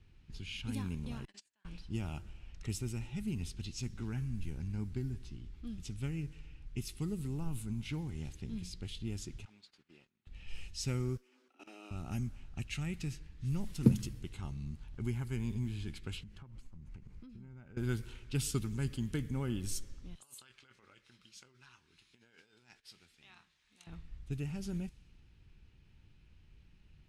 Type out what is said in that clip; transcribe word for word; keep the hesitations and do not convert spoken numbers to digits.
It's a shining yeah, light. Yeah, because there's a heaviness, but it's a grandeur and nobility. Mm. It's a very, it's full of love and joy, I think, mm. especially as it comes to the end. So uh, I'm, I try to not to let it become, we have an English expression, tub thumping. Mm. You know that? Just sort of making big noise. Yes. Aren't I clever? I can be so loud. You know, that sort of thing. Yeah. No. That it has a message.